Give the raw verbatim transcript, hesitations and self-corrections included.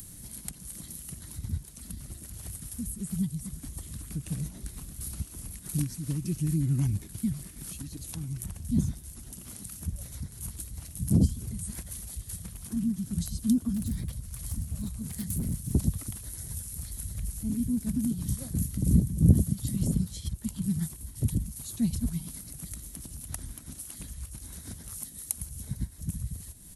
This is amazing. Okay. And so they're just letting her run. Yeah. She's just following her. Yeah. She is unbelievable. She's been on track the whole time. They're leaving Governor here. And they're tracing. She's picking them up straight away.